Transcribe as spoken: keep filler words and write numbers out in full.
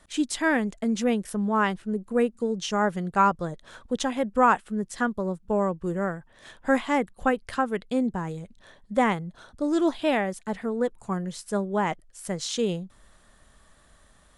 She turned and drank some wine from the great gold Jarvan goblet, which I had brought from the temple of Borobudur, her head quite covered in by it. Then, the little hairs at her lip corners still wet, says she,